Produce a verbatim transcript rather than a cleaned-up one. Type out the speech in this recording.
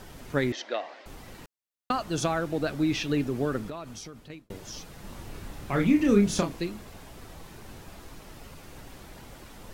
Praise God. It's not desirable that we should leave the Word of God and serve tables. Are you doing something